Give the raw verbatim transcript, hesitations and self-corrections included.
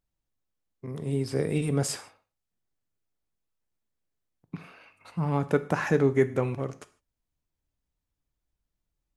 ايه زي ايه مثلا؟ اه، تتا حلو جدا برضه.